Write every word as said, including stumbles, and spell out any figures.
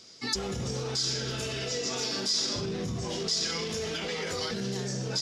Let me get